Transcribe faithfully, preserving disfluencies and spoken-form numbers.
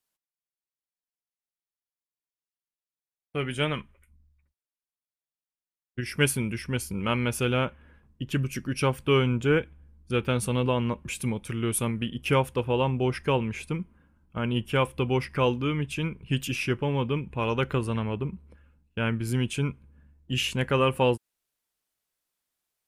Tabii canım. Düşmesin düşmesin. Ben mesela iki buçuk üç hafta önce zaten sana da anlatmıştım hatırlıyorsan bir iki hafta falan boş kalmıştım. Hani iki hafta boş kaldığım için hiç iş yapamadım, para da kazanamadım. Yani bizim için iş ne kadar fazla